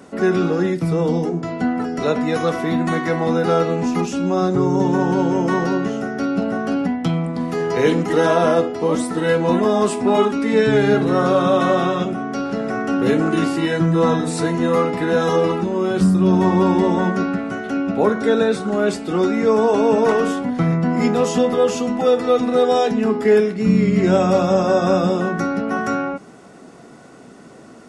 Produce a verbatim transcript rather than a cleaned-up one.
que él lo hizo, la tierra firme que modelaron sus manos. Entrad, postrémonos por tierra, bendiciendo al Señor Creador nuestro, porque Él es nuestro Dios, y nosotros su pueblo, el rebaño que Él guía.